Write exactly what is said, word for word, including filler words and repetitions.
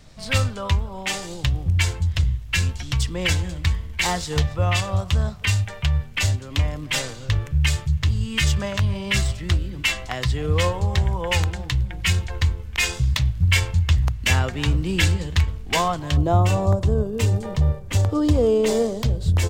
Alone, treat each man as your brother, and remember each man's dream as your own. Now we need one another, oh yes,